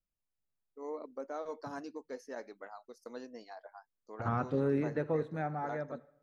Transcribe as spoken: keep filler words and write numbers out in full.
तो अब बताओ कहानी को कैसे आगे बढ़ाऊं, कुछ समझ नहीं आ रहा, थोड़ा हाँ तो तो ये दिमाग में देखो, है, इसमें तो हम फिलहाल आगे तुम। बत,